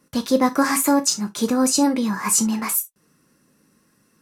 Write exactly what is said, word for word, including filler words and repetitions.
敵爆破装置の起動準備を始めます。